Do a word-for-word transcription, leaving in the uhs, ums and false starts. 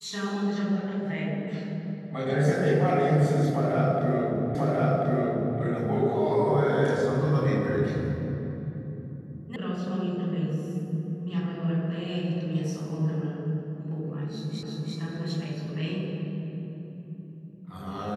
Chamam de japonês velho. Mas daí você tem parentes espalhados por, espalhado por Pernambuco ou é, são todos ali perto? Próximo ali talvez minha mãe mora perto, minha sogra mora um pouco mais distante, mais perto também. Ah,